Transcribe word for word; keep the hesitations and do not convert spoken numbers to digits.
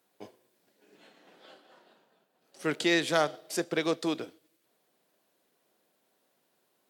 Porque já você pregou tudo.